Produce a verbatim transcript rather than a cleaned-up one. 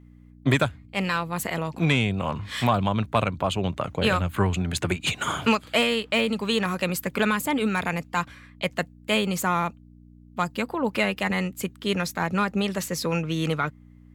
Mitä? Enää on vaan se elokuva. Niin on. Maailma on mennyt parempaan suuntaan, kuin ei enää Frozen-nimistä viinaa. Mutta ei, ei niinku viinahakemista. Kyllä mä sen ymmärrän, että, että teini saa, vaikka joku lukioikäinen sit kiinnostaa, että no, että miltä se sun viini vaikka